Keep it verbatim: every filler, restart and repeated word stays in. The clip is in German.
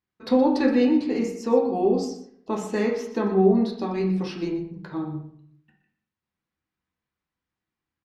Der tote Winkel ist so groß, dass selbst der Mond darin verschwinden kann.